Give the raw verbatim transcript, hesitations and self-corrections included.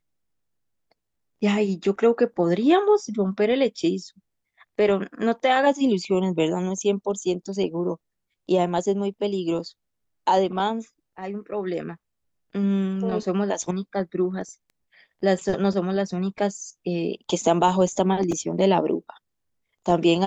Y ahí yo creo que podríamos romper el hechizo, pero no te hagas ilusiones, ¿verdad? No es cien por ciento seguro y además es muy peligroso. Además, hay un problema. Mm, no somos las únicas brujas, las, no somos las únicas eh, que están bajo esta maldición de la bruja. También